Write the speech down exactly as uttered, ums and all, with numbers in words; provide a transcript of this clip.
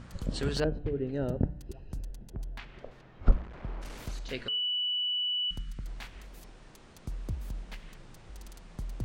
So as that's loading up, let's take a